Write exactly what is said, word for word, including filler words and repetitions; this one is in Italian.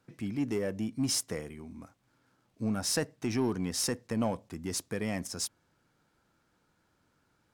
l'idea di Mysterium, una sette giorni e sette notti di esperienza